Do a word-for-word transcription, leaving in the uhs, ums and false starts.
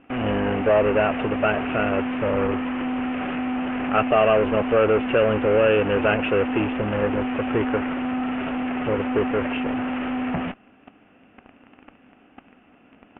and brought it out to the back side. So I thought I was going to throw those tailings away, and there's actually a piece in there that's the peaker, or the peaker. So.